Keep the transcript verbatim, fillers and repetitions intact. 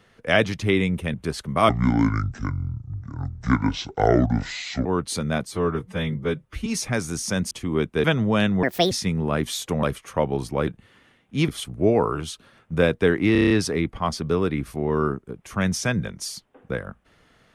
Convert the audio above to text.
agitating, can discombobulating, can you know, get us out of sorts and that sort of thing. But peace has the sense to it that even when we're facing life storm, life troubles, like even wars, that there is a possibility for transcendence there.